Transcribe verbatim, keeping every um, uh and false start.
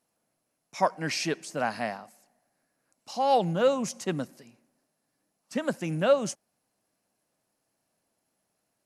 partnerships that I have. Paul knows Timothy. Timothy knows